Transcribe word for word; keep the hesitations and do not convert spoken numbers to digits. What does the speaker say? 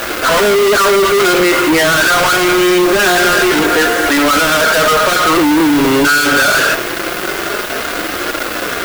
أو يأخذ المكيال والميزان بالقسط ولا تبخسوا الناس